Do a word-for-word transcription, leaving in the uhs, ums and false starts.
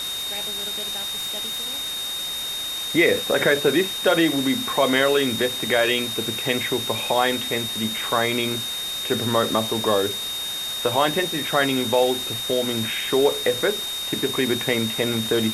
describe a little bit about this study for us? Yes. Okay, so this study will be primarily investigating the potential for high-intensity training to promote muscle growth. So high-intensity training involves performing short efforts, typically between ten and thirty